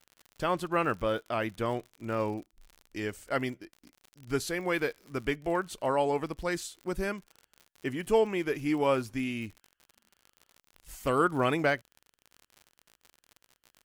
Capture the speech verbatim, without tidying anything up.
talented runner, but I don't know if – I mean, the same way that the big boards are all over the place with him, if you told me that he was the third running back